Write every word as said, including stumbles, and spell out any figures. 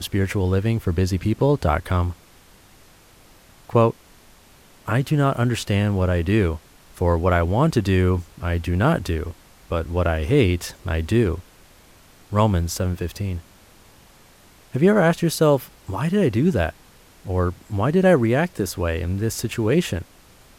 spiritual living for busy people dot com. Quote, I do not understand what I do, for what I want to do, I do not do, but what I hate, I do. Romans seven fifteen. Have you ever asked yourself, why did I do that? Or why did I react this way in this situation?